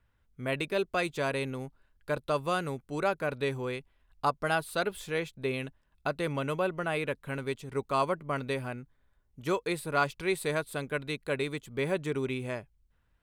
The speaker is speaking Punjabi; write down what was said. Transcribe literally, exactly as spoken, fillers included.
ਮੈਡੀਕਲ ਭਾਈਚਾਰੇ ਨੂੰ ਕਰਤੱਵਾਂ ਨੂੰ ਪੂਰਾ ਕਰਦੇ ਹੋਏ ਆਪਣਾ ਸਰਬਸ਼੍ਰੇਸ਼ਠ ਦੇਣ ਅਤੇ ਮਨੋਬਲ ਬਣਾਈ ਰੱਖਣ ਵਿੱਚ ਰੁਕਾਵਟ ਬਣਦੇ ਹਨ, ਜੋ ਇਸ ਰਾਸ਼ਟਰੀ ਸਿਹਤ ਸੰਕਟ ਦੀ ਘੜੀ ਵਿੱਚ ਬੇਹੱਦ ਜ਼ਰੂਰੀ ਹੈ।